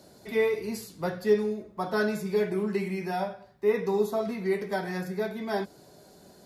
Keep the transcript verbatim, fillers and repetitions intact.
कि इस बच्चे नूं पता नहीं सीगा ड्यूल डिग्री दा ते दो साल दी वेट कर रहा सीगा कि मैं